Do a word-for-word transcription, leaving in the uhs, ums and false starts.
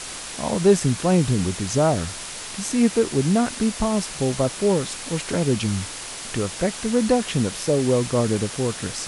All this inflamed him with desire to see if it would not be possible by force or stratagem to effect the reduction of so well guarded a fortress.